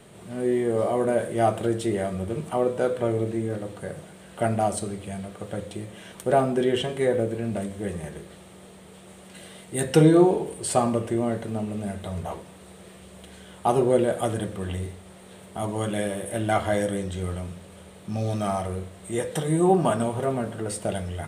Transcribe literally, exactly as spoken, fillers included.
അവിടെ യാത്ര ചെയ്യാവുന്നതും അവിടുത്തെ പ്രകൃതികളൊക്കെ കണ്ടാസ്വദിക്കാനൊക്കെ പറ്റിയ ഒരു അന്തരീക്ഷം കേരളത്തിൽ ഉണ്ടാക്കി കഴിഞ്ഞാൽ എത്രയോ സാമ്പത്തികമായിട്ട് നമ്മൾ നേട്ടം ഉണ്ടാവും. അതുപോലെ അതിരപ്പള്ളി, അതുപോലെ എല്ലാ ഹൈ റേഞ്ചുകളും, മൂന്നാർ, എത്രയോ മനോഹരമായിട്ടുള്ള സ്ഥലങ്ങളാണ്.